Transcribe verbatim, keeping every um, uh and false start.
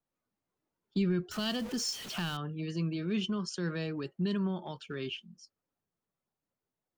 He replatted the town using the original survey with minimal alterations.